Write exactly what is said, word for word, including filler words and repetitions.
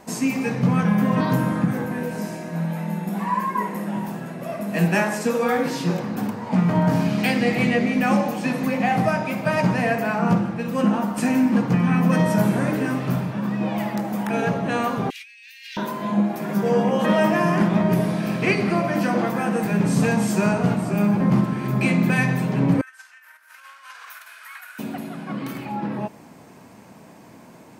See the part of purpose, and that's to worship. And the enemy knows if we ever get back there now, it's gonna obtain the power to hurt him. But no, oh, I encourage all my brothers and sisters to get back to the